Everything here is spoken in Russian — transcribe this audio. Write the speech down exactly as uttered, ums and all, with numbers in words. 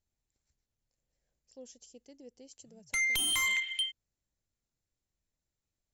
слушать хиты две тысячи двадцатого года